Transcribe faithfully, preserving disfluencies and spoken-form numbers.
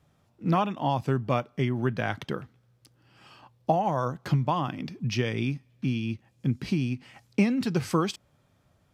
Not an author, but a redactor. R combined J, E, and P into the first